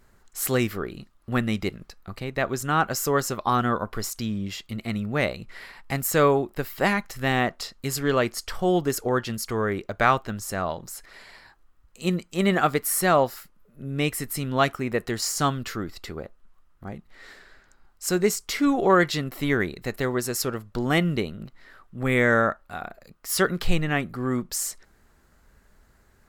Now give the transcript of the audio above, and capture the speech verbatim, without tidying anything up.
slavery when they didn't, okay? That was not a source of honor or prestige in any way. And so the fact that Israelites told this origin story about themselves in in and of itself makes it seem likely that there's some truth to it, right? So this two-origin theory, that there was a sort of blending where uh, certain Canaanite groups